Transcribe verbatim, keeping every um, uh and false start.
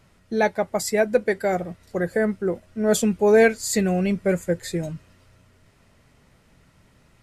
La capacidad de pecar, por ejemplo, no es un poder sino una imperfección.